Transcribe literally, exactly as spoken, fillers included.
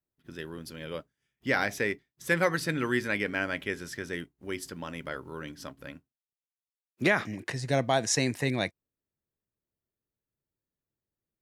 because they ruined something. I go, yeah, I say seventy-five percent of the reason I get mad at my kids is because they wasted money by ruining something. Yeah, because you got to buy the same thing like